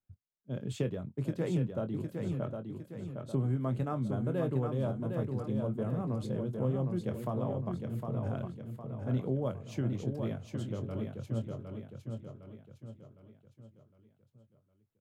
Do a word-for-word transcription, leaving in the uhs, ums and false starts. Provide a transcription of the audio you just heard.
eh, kedjan. Vilket jag inte hade gjort. Jag inte hade gjort. Så hur man kan använda det då, det är att man faktiskt involverar någon och säger, vet du vad, jag brukar falla av brukar falla här. Men i år, tjugo tjugotre, så skulle jag vilja lyckas.